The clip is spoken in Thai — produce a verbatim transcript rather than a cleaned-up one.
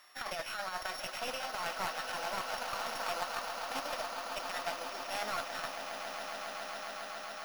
เดี๋ยวทางเราจะเช็คให้เรียบร้อยก่อนนะคะแล้วเราก็จะเข้าใจว่าไม่ใช่เดี๋ยวเป็นการแบบนี้แน่นอนค่ะ